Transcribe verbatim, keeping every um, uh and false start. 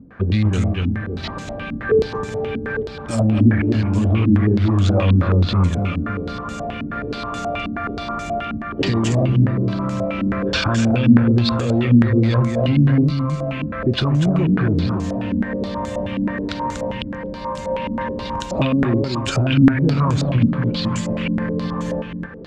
خندان به سایه میگوید دیدی به تو میگفتم آی تو همیشه راست میگویی